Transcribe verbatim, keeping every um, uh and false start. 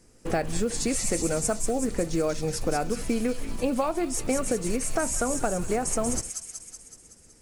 O secretário de Justiça e Segurança Pública, Diógenes Curado Filho, envolve a dispensa de licitação para ampliação do